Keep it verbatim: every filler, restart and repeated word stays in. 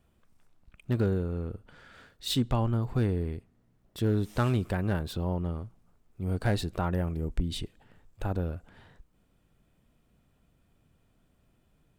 那个细胞呢会，就是当你感染的时候呢，你会开始大量流鼻血，它的